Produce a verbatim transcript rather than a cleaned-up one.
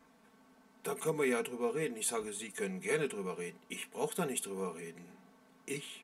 Dann können wir ja drüber reden. Ich sage, Sie können gerne drüber reden. Ich brauche da nicht drüber reden. Ich